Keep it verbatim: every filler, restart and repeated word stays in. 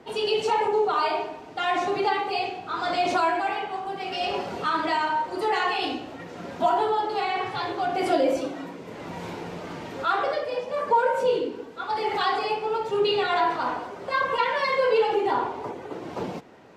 চিকিৎসাটুকু পায় তার সুবিধার্থে আমাদের সরকারের পক্ষ থেকে আমরা পুজোর আগেই বদ্ধবদ্ধ অ্যাকশন করতে চলেছি। আমরা তো চেষ্টা করছি আমাদের কাজে কোনো ত্রুটি না রাখার, তা কেন এত বিরোধিতা?